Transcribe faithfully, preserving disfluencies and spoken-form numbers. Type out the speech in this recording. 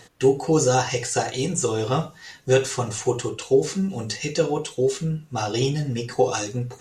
Docosahexaensäure wird von phototrophen und heterotrophen marinen Mikroalgen